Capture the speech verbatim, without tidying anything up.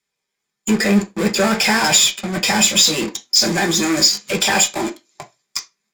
you can withdraw cash from a cash receipt, sometimes known as a cash point.